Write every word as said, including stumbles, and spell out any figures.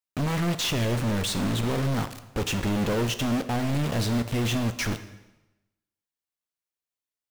A moderate share of nursing is well enough, but should be indulged in only as an occasional treat.